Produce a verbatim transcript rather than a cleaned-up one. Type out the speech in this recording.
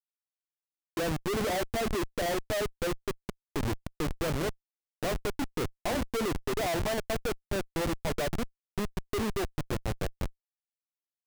Yani böyle bir altı ay geçti, altı ay geçti. Ben tabii ki ama şöyle dedi, Almanya kaç yaşında doğru kazandı, bir sürü yok.